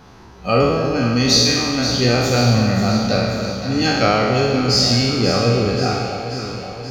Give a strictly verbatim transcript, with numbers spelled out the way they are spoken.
އަޅުގަނޑުމެން މިސްކިތުންނަ ކިޔާފައި ހުންނަ ނަންތައް މީހަކަ އަޑުއެވުނު ސީ އަވަލުވެދާނެ